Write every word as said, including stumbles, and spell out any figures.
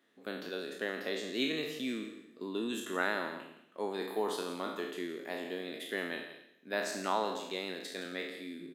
open to those experimentations. Even if you lose ground over the course of a month or two as you're doing an experiment, that's knowledge gain that's going to make you